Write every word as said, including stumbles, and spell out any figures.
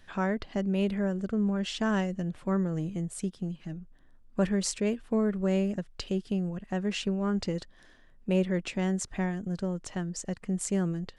Heart had made her a little more shy than formerly in seeking him, but her straightforward way of taking whatever she wanted made her transparent little attempts at concealment